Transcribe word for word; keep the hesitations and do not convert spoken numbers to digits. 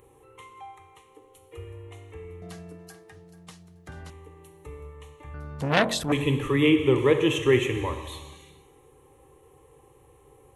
Next, we can create the registration marks.